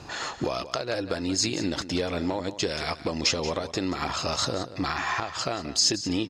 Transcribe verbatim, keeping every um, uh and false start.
وقال البانيزي إن اختيار الموعد جاء عقب مشاورات مع مع حاخام سيدني